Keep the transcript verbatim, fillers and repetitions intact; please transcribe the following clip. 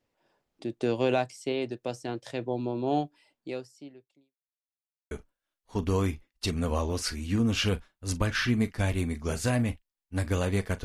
de te relaxer, de passer un très bon moment. Il y a aussi le climat. Худой, темноволосый юноша с большими карими глазами, на голове которого